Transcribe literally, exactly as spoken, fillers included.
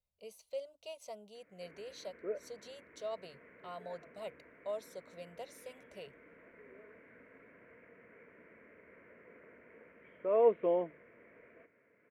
इस फिल्म के संगीत निर्देशक सुजीत चौबे, आमोद भट्ट और सुखविंदर सिंह थे। सौ सौ